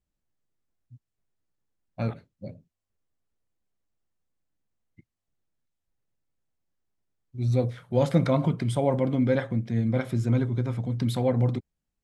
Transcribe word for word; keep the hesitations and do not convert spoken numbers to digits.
أيوة. بالظبط. واصلا كمان كنت مصور برضو امبارح، كنت امبارح في الزمالك وكده، فكنت مصور برضو